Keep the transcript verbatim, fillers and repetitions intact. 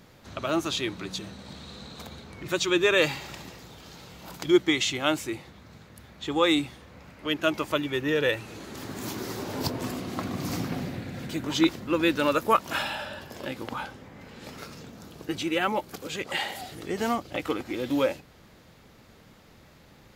abbastanza semplice. Vi faccio vedere i due pesci, anzi, se vuoi, vuoi intanto fargli vedere, che così lo vedono da qua. Ecco qua, le giriamo così, le vedono, eccole qui le due